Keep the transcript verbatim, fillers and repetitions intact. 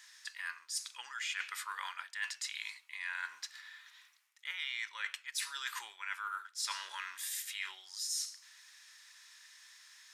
and ownership of her own identity. And A, like, it's really cool whenever someone feels